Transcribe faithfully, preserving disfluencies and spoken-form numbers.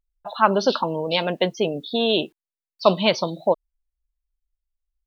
ความรู้สึกของหนูเนี่ยมันเป็นสิ่งที่สมเหตุสมผล